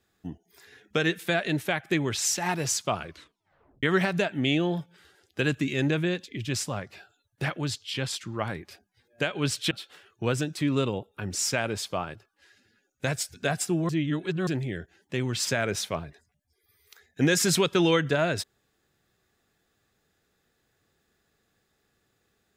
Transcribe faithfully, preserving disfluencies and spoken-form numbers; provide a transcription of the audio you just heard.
But it, in fact, they were satisfied. You ever had that meal that at the end of it, you're just like, that was just right. That was just, wasn't too little. I'm satisfied. That's, that's the word you're in here. They were satisfied. And this is what the Lord does.